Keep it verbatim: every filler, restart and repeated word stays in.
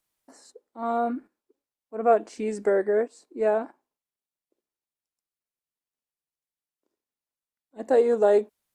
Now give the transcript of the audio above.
Um, what about cheeseburgers? Yeah. I thought you liked